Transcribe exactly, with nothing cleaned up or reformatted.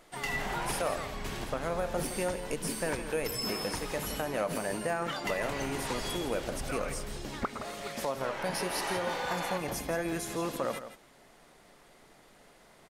So, for her weapon skill, it's very great because you can stun your opponent down by only using two weapon skills. For her passive skill, I think it's very useful for a